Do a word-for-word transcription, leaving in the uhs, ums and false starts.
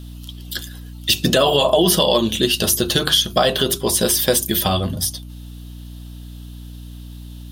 Ich bedaure außerordentlich, dass der türkische Beitrittsprozess festgefahren ist.